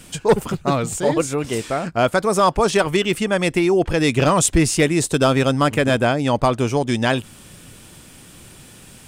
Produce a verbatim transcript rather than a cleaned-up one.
Bonjour Francis. Bonjour Gaëtan. Euh, Fais-toi-en pas, j'ai revérifié ma météo auprès des grands spécialistes d'Environnement Canada et on parle toujours d'une alerte